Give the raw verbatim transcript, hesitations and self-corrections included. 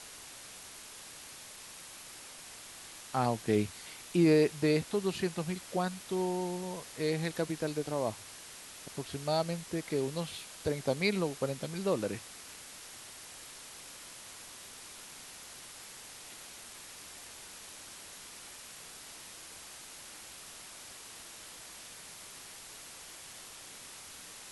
Ah, ok. ¿Y de, de estos doscientos mil, cuánto es el capital de trabajo? Aproximadamente que unos treinta mil o cuarenta mil dólares.